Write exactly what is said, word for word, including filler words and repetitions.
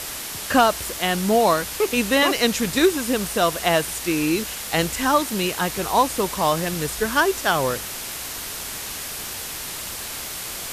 cups, and more. He then introduces himself as Steve and tells me I can also call him Mister Hightower.